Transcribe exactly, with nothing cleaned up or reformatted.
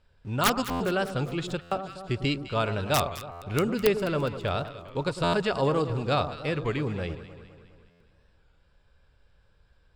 నాగకుండల సంక్లిష్టత స్థితి కారణంగా రెండు దేశాల మధ్య ఒక సహజ అవరోధంగా ఏర్పడి ఉన్నాయి.